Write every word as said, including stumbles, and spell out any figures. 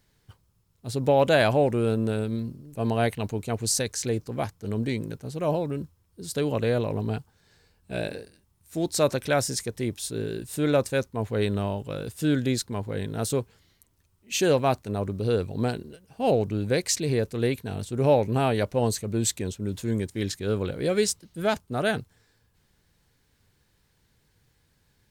Alltså bara där har du en, vad man räknar på, kanske sex liter vatten om dygnet. Alltså där har du en stora delar av de här. Eh, fortsatta klassiska tips, eh, fulla tvättmaskiner, eh, full diskmaskin. Alltså kör vatten när du behöver. Men har du växtlighet och liknande, så du har den här japanska busken som du tvunget vill ska överleva. Ja visst, vattna den.